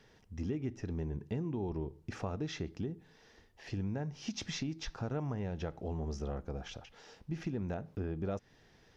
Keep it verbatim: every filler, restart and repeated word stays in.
dile getirmenin en doğru ifade şekli filmden hiçbir şeyi çıkaramayacak olmamızdır arkadaşlar. Bir filmden e, biraz